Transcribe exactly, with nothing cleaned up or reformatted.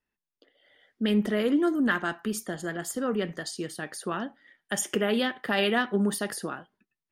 Mentre ell no donava pistes de la seva orientació sexual, es creia que era homosexual.